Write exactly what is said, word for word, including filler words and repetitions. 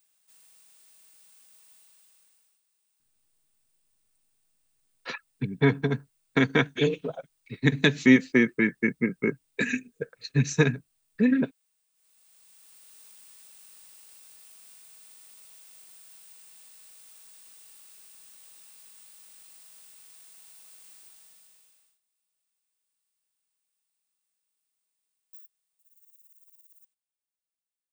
Sí, sí, sí, sí, sí, sí.